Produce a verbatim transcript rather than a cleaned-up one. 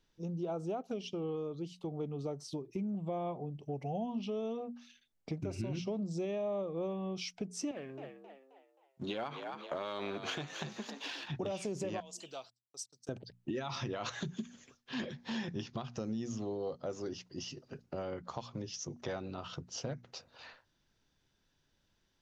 in die asiatische Richtung, wenn du sagst so Ingwer und Orange, klingt das doch Mhm. schon sehr äh, speziell. Ja, ähm, Oder hast du es selber ja, ausgedacht, das Rezept? ja, ja. Ich mache da nie so, also ich, ich äh, koche nicht so gern nach Rezept.